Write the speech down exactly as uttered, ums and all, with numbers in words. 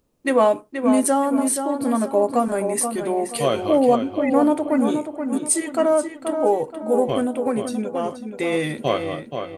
では、メジャーなスポーツなのかわかんないんですけど、結はいはい。構割といろんなとこに、いちいから徒歩ご、はい。ろっぷんのとこにチームがあって、はいはい。